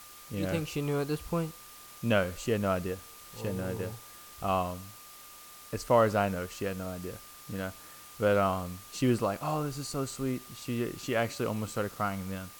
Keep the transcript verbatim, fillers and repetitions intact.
You Do you know? think she knew at this point? No, she had no idea. She Whoa. had no idea. Um, as far as I know, she had no idea. You know, but um, she was like, "Oh, this is so sweet." She she actually almost started crying then.